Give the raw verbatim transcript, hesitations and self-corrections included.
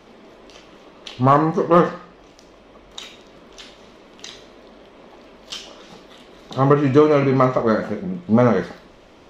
Mantap guys. Sambal hijaunya lebih mantap guys. Gimana guys?